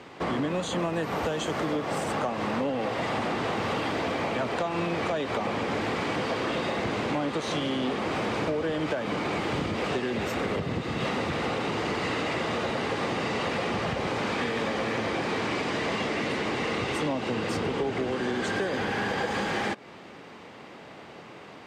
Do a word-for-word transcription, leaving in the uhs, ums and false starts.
夢の島熱帯植物館の夜間会館、毎年恒例みたいに行ってるんですけど、その後に息子と合流して